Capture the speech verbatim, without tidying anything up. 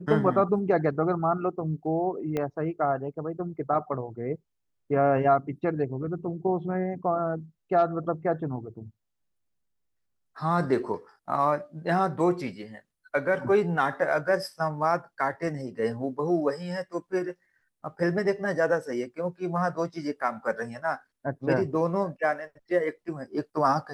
तुम हम्म। बताओ तुम क्या कहते हो, अगर मान लो तुमको ये ऐसा ही कहा जाए कि भाई तुम किताब पढ़ोगे या या पिक्चर देखोगे, तो तुमको उसमें कौ- क्या मतलब क्या चुनोगे तुम? हाँ देखो, आ, यहाँ दो चीजें हैं। अगर कोई नाटक, अगर संवाद काटे नहीं गए, हूबहू वही है, तो फिर आ, फिल्में देखना ज्यादा सही है, क्योंकि वहाँ दो चीजें काम कर रही है ना। अच्छा। मेरी दोनों ज्ञानेंद्रियां एक्टिव है, एक तो आंख